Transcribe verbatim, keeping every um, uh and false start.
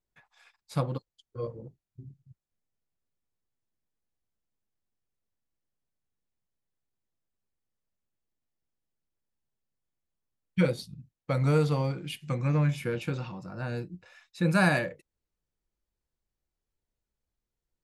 差不多就确实，本科的时候本科东西学的确实好杂，但是现在